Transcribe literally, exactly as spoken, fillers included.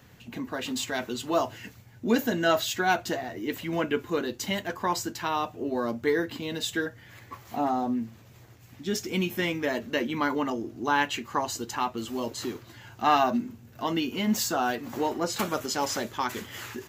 compression strap as well, with enough strap to, if you wanted to put a tent across the top or a bear canister, um, just anything that, that you might want to latch across the top as well too. Um, on the inside, well, let's talk about this outside pocket.